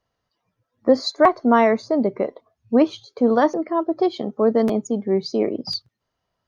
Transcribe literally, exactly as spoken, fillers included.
The Stratemeyer Syndicate wished to lessen competition for the Nancy Drew series.